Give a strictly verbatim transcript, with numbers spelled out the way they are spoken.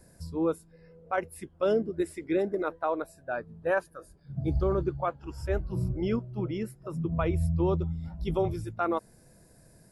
pessoas participando desse grande Natal na cidade. Destas, em torno de quatrocentos mil turistas do país todo que vão visitar nossa